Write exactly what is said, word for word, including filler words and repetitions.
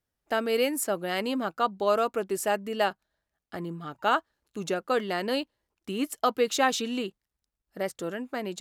आतांमेरेन सगळ्यांनी म्हाका बरो प्रतिसाद दिला आनी म्हाका तुज्याकडल्यानय तीच अपेक्षा आशिल्ली. Restaurant manager